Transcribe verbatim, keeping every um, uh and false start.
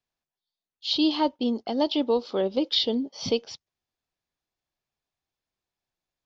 She had been eligible for eviction six